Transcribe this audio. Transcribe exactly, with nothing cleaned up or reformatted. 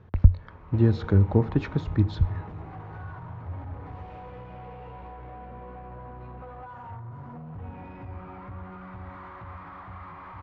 детская кофточка спицами.